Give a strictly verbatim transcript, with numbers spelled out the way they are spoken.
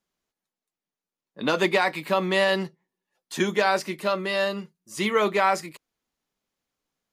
Another guy could come in. Two guys could come in. Zero guys could come in.